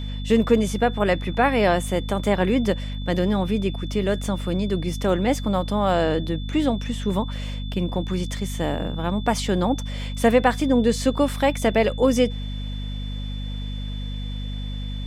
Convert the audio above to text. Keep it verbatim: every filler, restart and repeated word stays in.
Je ne connaissais pas pour la plupart et euh, cet interlude m'a donné envie d'écouter l'Ode symphonie d'Augusta Holmès qu'on entend euh, de plus en plus souvent, qui est une compositrice euh, vraiment passionnante. Ça fait partie donc de ce coffret qui s'appelle Oser.